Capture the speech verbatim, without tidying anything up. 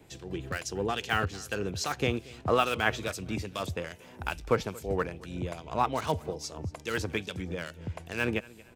super weak, right? So a lot of characters, instead of them sucking, a lot of them actually got some decent buffs there uh, to push them forward and be um, a lot more helpful. So there is a big W there. And then again,